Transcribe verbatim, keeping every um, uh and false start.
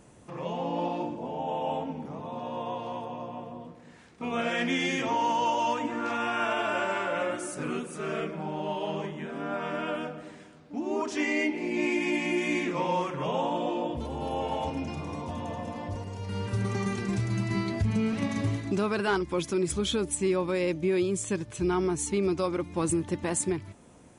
Pleni oje, srce moje, učini robom ga. Dobar dan, poštovani slušalci, ovo je bio insert nama svima dobro poznate pesme.